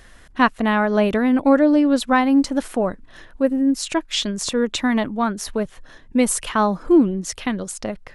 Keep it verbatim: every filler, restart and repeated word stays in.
Half an hour later, an orderly was riding to the fort with instructions to return at once with Miss Calhoun's candlestick.